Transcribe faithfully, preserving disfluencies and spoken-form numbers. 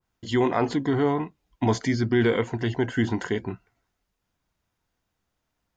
Religion anzugehören, muss diese Bilder öffentlich mit Füßen treten.